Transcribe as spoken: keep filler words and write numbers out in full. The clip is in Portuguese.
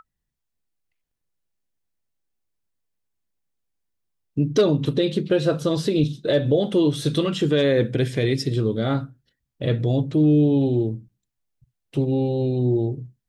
Então, tu tem que prestar atenção no seguinte, é bom tu, se tu não tiver preferência de lugar, é bom tu, tu